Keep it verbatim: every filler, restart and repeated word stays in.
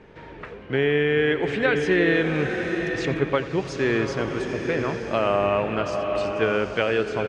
Mais au final, c'est si on fait pas le tour, c'est un peu ce qu'on fait, non? euh, On a cette petite euh, période sans